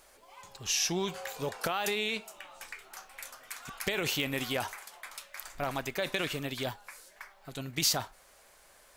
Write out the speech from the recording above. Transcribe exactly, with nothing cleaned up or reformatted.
Το σουτ, δοκάρι. Υπέροχη ενέργεια. Πραγματικά υπέροχη ενέργεια από τον Μπίσα.